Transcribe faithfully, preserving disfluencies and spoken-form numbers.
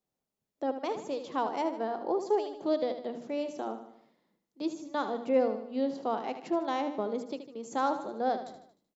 The message, however, also included the phrase of "This is not a drill" used for actual live ballistic missiles alert.